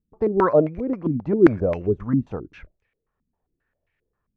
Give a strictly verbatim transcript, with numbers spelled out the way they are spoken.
What they were unwittingly doing, though, was research.